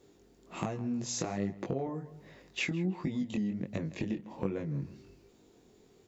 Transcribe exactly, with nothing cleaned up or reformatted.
Han Sai-por, Choo Hwee Lim and Philip Hollem.